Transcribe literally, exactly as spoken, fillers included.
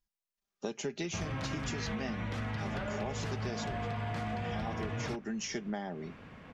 The tradition teaches men how to cross the desert and how their children should marry.